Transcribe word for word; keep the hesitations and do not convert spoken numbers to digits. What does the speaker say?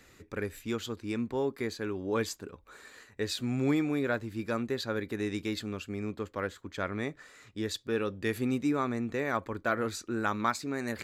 precioso tiempo que es el vuestro. Es muy muy gratificante saber que dediquéis unos minutos para escucharme y espero definitivamente aportaros la máxima energía